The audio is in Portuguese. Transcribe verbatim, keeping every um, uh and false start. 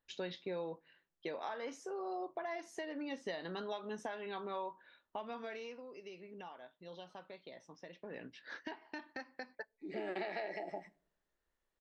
questões que eu, que eu, olha, isso parece ser a minha cena, mando logo mensagem ao meu, ao meu marido e digo, ignora, ele já sabe o que é que é, são séries para vermos.